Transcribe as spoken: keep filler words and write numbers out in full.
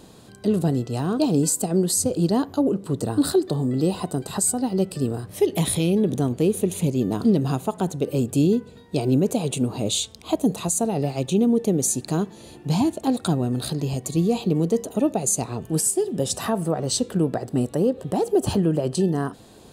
الفانيليا، يعني يستعملوا السائله او البودره. نخلطهم مليح حتى نتحصل على كريمه. في الاخير نبدا نضيف الفرينه، نلمها فقط بالايدي، يعني ما تعجنوهاش حتى نتحصل على عجينه متماسكه بهذا القوام. نخليها تريح لمده ربع ساعه. والسر باش تحافظوا على شكله بعد ما يطيب، بعد ما تحلوا العجينه